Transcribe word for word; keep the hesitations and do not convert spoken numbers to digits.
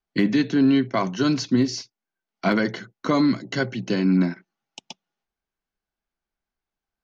est détenu par John Smith avec comme capitaine.